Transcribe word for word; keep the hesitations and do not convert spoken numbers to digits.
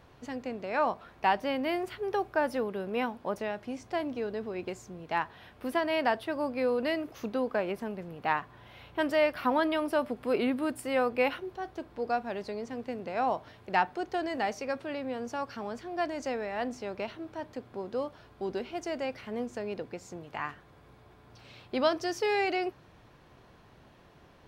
상태인데요. 낮에는 삼 도까지 오르며 어제와 비슷한 기온을 보이겠습니다. 부산의 낮 최고 기온은 구 도가 예상됩니다. 현재 강원 영서 북부 일부 지역에 한파특보가 발효 중인 상태인데요. 낮부터는 날씨가 풀리면서 강원 산간을 제외한 지역의 한파특보도 모두 해제될 가능성이 높겠습니다. 이번 주 수요일은